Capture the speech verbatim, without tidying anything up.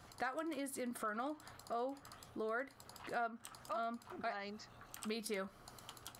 That one is infernal. Oh, Lord. Um, oh, um, I'm blind. I, me too.